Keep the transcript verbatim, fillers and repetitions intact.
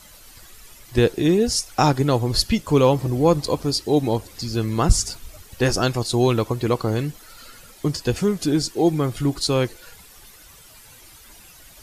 Der ist... Ah, genau, vom Speedcola-Raum von Wardens Office oben auf diesem Mast. Der ist einfach zu holen, da kommt ihr locker hin. Und der fünfte ist oben beim Flugzeug.